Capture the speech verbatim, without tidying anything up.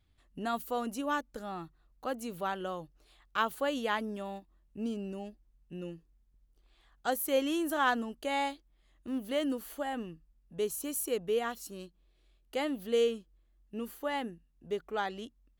Nan fondi watran Côte d'Ivoire lɔɔ afwɛ ya nyɔɔ ni nu nu. Aseli nzara nu kɛ nvle nu fwɛm be siesie be afin kɛ nvle nu fwɛm be kloali